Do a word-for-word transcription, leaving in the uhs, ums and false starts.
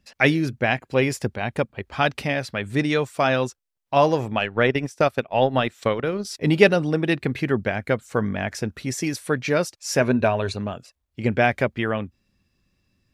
I use Backblaze to back up my podcast, my video files, all of my writing stuff, and all my photos. And you get unlimited computer backup from Macs and P Cs for just seven dollars a month. You can back up your own